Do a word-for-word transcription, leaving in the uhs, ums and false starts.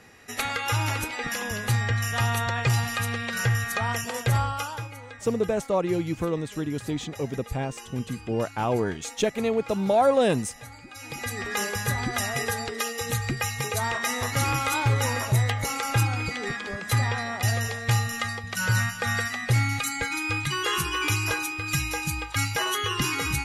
Some of the best audio you've heard on this radio station over the past twenty-four hours. Checking in with the Marlins.